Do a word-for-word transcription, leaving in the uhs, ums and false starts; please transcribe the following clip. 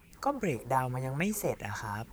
ก็เบรกดาวน์มันยังไม่เสร็จอะครับ